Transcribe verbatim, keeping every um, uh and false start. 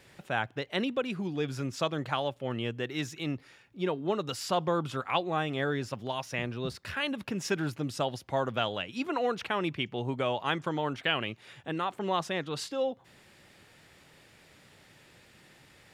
fact that anybody who lives in Southern California that is in, you know, one of the suburbs or outlying areas of Los Angeles kind of considers themselves part of L A. Even Orange County people who go, I'm from Orange County and not from Los Angeles, still